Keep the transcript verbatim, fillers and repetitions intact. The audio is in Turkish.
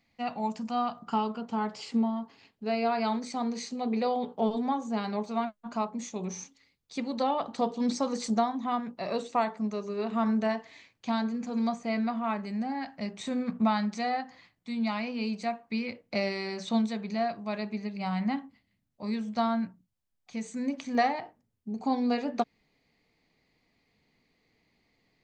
Ve ortada kavga, tartışma veya yanlış anlaşılma bile ol- olmaz yani ortadan kalkmış olur. Ki bu da toplumsal açıdan hem e, öz farkındalığı hem de kendini tanıma sevme halini e, tüm bence dünyaya yayacak bir e, sonuca bile varabilir yani. O yüzden kesinlikle bu konuları